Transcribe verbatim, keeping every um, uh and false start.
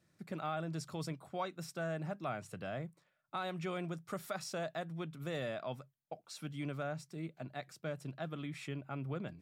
Island is causing quite the stir in headlines today. I am joined with Professor Edward Veer of Oxford University, an expert in evolution and women.